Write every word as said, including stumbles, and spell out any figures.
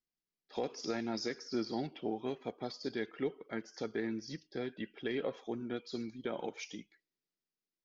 Trotz seiner sechs Saisontore verpasste der Klub als Tabellensiebter die Play-off-Runde zum Wiederaufstieg.